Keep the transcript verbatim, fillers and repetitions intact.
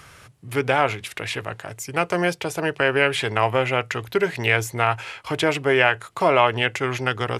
wydarzyć w czasie wakacji. Natomiast czasami pojawiają się nowe rzeczy, których nie zna, chociażby jak kolonie czy różnego rodzaju